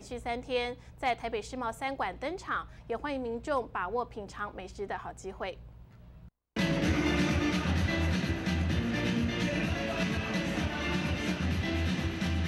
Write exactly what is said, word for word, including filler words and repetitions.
七三天在台北世贸三馆登场，也欢迎民众把握品尝美食的好机会。